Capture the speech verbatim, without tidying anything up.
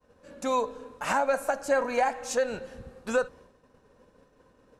to have a, such a reaction to the